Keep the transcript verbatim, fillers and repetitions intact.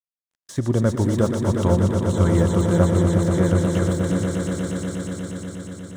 si budeme povídat o tom, co je to terapeutické rodičovství.